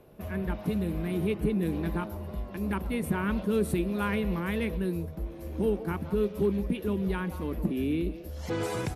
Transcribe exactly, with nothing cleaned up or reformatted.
อันดับที่หนึ่งในฮิตที่หนึ่งนะครับอันดับที่สามคือสิงห์ไลหมายเลขหนึ่งผู้ขับคือคุณพิรมยานโสถี